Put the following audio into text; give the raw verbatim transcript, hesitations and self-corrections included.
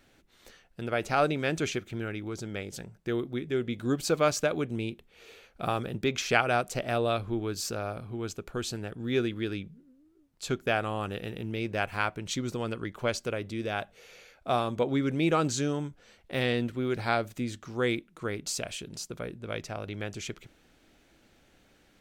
And the Vitality Mentorship community was amazing. There would, we, there would be groups of us that would meet. Um, and big shout out to Ella, who was uh, who was the person that really, really took that on and, and made that happen. She was the one that requested I do that. Um, but we would meet on Zoom, and we would have these great, great sessions, the, the Vitality Mentorship.